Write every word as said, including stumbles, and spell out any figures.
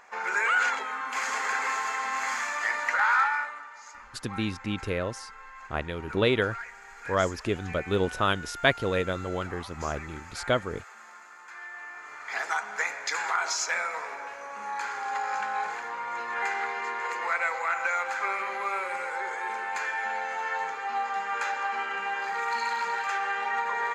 Most of these details I noted later, for I was given but little time to speculate on the wonders of my new discovery. And I think to myself, what a wonderful world.